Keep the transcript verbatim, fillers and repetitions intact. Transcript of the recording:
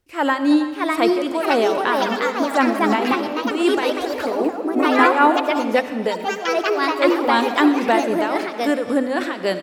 खालानि साइकेल गलायाव आं मोजां मोननाय बै बाइकफोरखौ नुनायाव रंजाखांदों जायखौ आं आंनि बाजेटआव गोरोबहोनो हागोन